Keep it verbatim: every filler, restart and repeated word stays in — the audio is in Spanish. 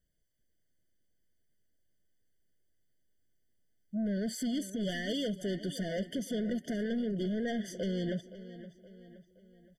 No, sí, sí hay, este, tú sabes que siempre están los indígenas, eh, los